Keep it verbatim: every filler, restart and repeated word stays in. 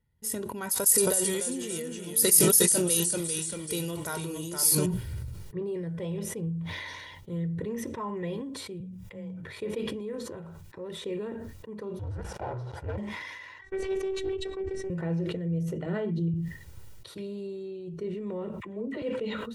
sendo com mais facilidade hoje em dia. Não sei se você também, também, também tem notado isso. Menina, tenho sim. É, principalmente é, porque fake news, ela chega em todos os espaços, né? Mas recentemente aconteceu um caso aqui na minha cidade que teve muita repercussão